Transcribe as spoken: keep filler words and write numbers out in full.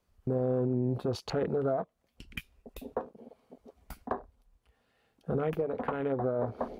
Then just tighten it up. And I get it kind of a